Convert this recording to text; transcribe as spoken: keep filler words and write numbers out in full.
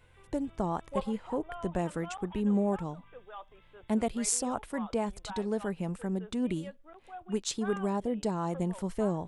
Been thought that he hoped the beverage would be mortal, and that he sought for death to deliver him from a duty which he would rather die than fulfill.